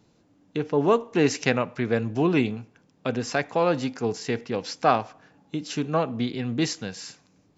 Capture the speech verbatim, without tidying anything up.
If a workplace cannot prevent bullying or the psychological safety of staff it should not be in business